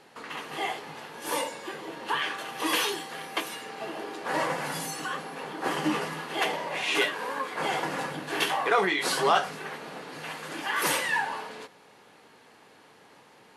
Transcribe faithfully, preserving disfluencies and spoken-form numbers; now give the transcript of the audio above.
Shit. Get over here, you slut.